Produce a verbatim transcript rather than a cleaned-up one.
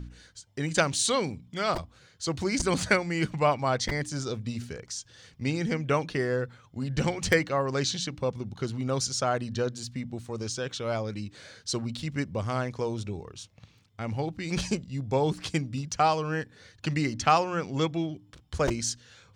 anytime soon. No. So please don't tell me about my chances of defects. Me and him don't care. We don't take our relationship public because we know society judges people for their sexuality, so we keep it behind closed doors. I'm hoping you both can be tolerant, can be a tolerant, liberal place